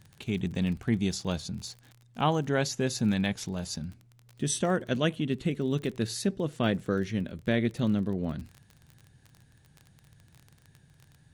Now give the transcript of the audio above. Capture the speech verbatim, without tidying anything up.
complicated than in previous lessons. I'll address this in the next lesson. To start, I'd like you to take a look at the simplified version of Bagatelle number one.